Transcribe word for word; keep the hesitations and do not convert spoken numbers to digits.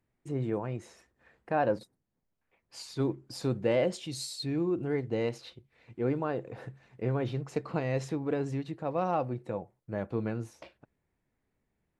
Regiões. Cara, Su- Sudeste, Sul, Nordeste. Eu, ima... eu imagino que você conhece o Brasil de cabo a rabo, então, né? Pelo menos.